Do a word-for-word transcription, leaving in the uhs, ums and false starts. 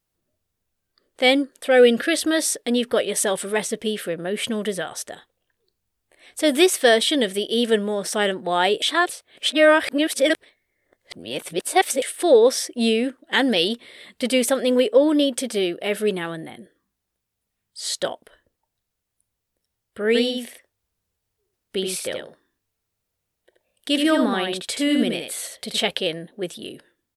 Then throw in Christmas and you've got yourself a recipe for emotional disaster. So this version of the even more silent Y force you and me to do something we all need to do every now and then. Stop. Breathe. Be still. Give your mind two minutes to check in with you.